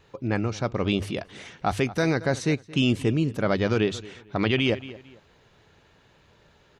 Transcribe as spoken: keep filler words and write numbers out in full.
na nosa provincia. Afectan a case quince mil traballadores, a maioría